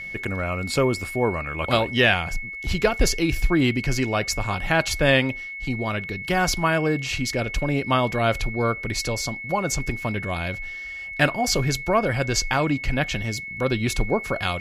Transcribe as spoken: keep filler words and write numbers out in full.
sticking around, and so is the four runner. Luckily. Well, yeah. He got this A three because he likes the hot hatch thing. He wanted good gas mileage. He's got a twenty-eight mile drive to work, but he still some, wanted something fun to drive. And also, his brother had this Audi connection. His brother used to work for Audi.